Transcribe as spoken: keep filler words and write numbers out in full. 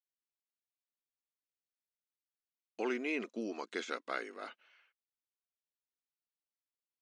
Oli niin kuuma kesäpäivä,